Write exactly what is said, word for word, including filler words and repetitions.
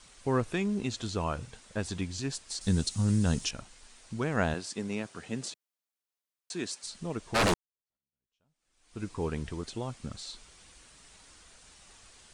For a thing is desired as it exists in its own nature, whereas in the apprehensive it exists not according to its nature, but according to its likeness.